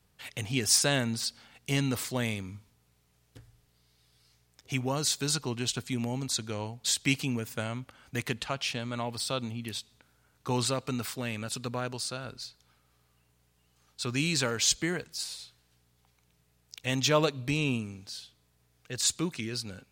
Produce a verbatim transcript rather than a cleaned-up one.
and he ascends in the flame. He was physical just a few moments ago, speaking with them. They could touch him, and all of a sudden he just goes up in the flame. That's what the Bible says. So these are spirits, angelic beings. It's spooky, isn't it?